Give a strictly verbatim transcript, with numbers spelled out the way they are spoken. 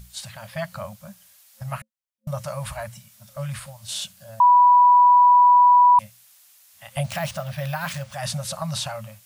te gaan verkopen. Het mag niet omdat de overheid die, dat oliefonds uh, en krijgt dan een veel lagere prijs dan dat ze anders zouden